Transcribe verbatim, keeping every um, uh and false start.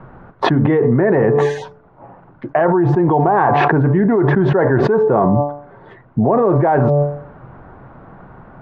to get minutes every single match. Because if you do a two-striker system, one of those guys